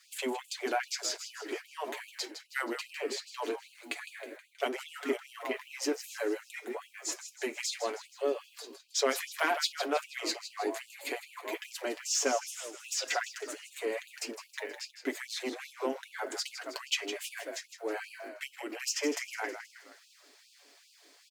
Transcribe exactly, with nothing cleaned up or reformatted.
if you want to get access to the European Union, to go where it is, not in the U K. And the European Union is a very big one. It's the biggest one in the world. So I think that's another reason why the U K market has made itself less attractive for U K equity markets, because you know you only have this kind of bridging effect where people would list here together